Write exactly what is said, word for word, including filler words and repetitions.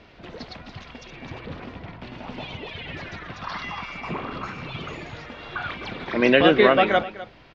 I mean, they're just running.